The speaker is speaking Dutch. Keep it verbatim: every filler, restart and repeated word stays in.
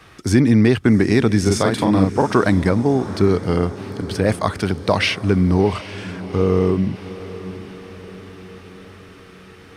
Zin in meer punt be, dat is de site van uh, Procter and Gamble, de, uh, het bedrijf achter Dash, Lenore. Uh,